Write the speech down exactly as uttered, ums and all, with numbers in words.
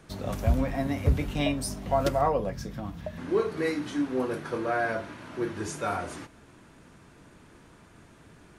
stuff, and, we, and it became part of our lexicon. What made you want to collab with Distasi?